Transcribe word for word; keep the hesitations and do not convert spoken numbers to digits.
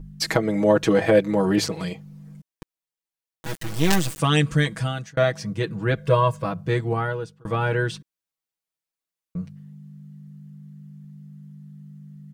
It's coming more to a head more recently. After years of fine print contracts and getting ripped off by big wireless providers,